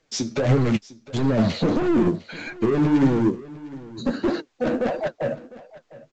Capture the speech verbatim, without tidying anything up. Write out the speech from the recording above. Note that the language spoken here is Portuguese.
Esse término de namoro, ele...